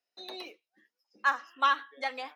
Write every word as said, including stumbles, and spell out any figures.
อ่ะมายังไง